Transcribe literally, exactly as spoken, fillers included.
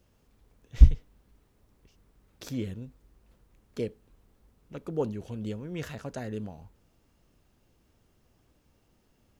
เขียนเก็บแล้วก็บ่นอยู่คนเดียวไม่มีใครเข้าใจเลยหมอ